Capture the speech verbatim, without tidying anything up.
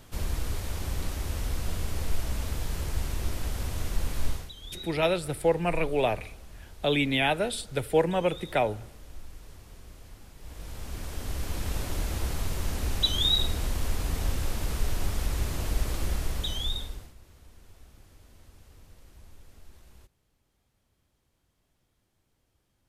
Disposades de forma regular, alineades de forma vertical.